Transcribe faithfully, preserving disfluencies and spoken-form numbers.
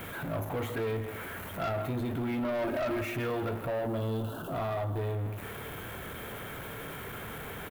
And of course, the uh, things that we know, Audio Shield that Paul made, uh, the